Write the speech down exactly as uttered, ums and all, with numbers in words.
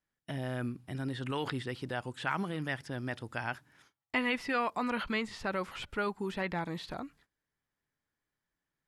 Um, en dan is het logisch dat je daar ook samen in werkt uh, met elkaar. En heeft u al andere gemeentes daarover gesproken, hoe zij daarin staan?